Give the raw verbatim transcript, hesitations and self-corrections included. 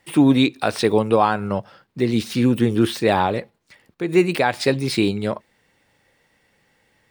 studi al secondo anno dell'istituto industriale per dedicarsi al disegno.